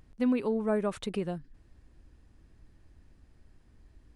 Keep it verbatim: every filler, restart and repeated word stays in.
Then we all rode off together.